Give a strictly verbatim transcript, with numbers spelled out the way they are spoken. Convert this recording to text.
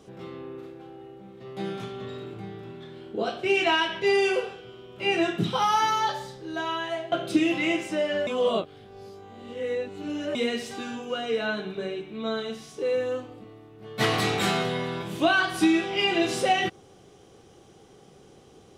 What did I do in a past life to deserve your yes, the way I made myself far too innocent.